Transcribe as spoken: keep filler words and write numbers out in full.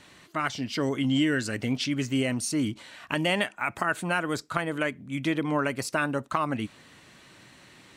fashion show in years, I think. She was the M C. And then apart from that, it was kind of like you did it more like a stand-up comedy.